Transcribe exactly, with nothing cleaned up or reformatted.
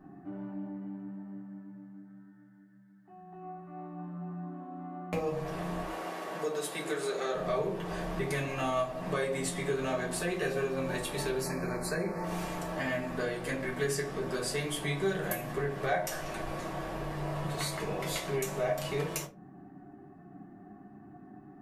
Both the speakers are out. You can uh, buy these speakers on our website as well as on the H P Service Center website, and uh, you can replace it with the same speaker and put it back. Just uh, screw it back here.